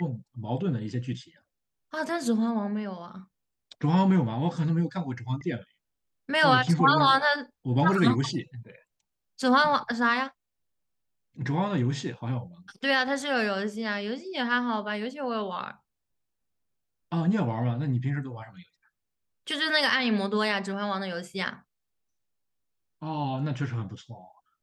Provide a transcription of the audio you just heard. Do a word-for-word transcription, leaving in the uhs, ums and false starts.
矛盾的一些剧情啊。啊，但《指环王》没有啊，指环王没有吗？我可能没有看过指环电影，但我没有啊，《指听说这个，环王》它我玩过这个游戏。对，《指环王》啥呀？指环王的游戏好像我玩过。对啊，它是有游戏啊，游戏也还好吧，游戏我也玩儿，啊，你也玩吗？那你平时都玩什么游戏？就是那个《暗影魔多》呀，《指环王》的游戏啊。哦，那确实很不错哦。